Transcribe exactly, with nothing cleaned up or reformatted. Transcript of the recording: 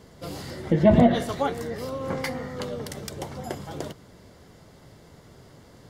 Dapat